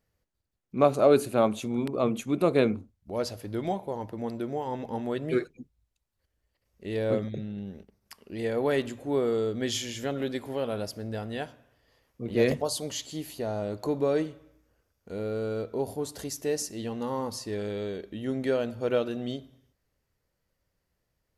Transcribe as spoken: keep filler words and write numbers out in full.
Mars, ah ouais, ça fait un petit bout, un petit bout de temps quand même. Ouais, ça fait deux mois, quoi, un peu moins de deux mois, un, un mois et demi. Ok. Et, euh, Ok. et euh, ouais, et du coup, euh, mais je, je viens de le découvrir là, la semaine dernière. Il y a Ok. trois sons que je kiffe. Il y a Cowboy, euh, Ojos Tristes, et il y en a un, c'est euh, Younger and Hotter Than Me.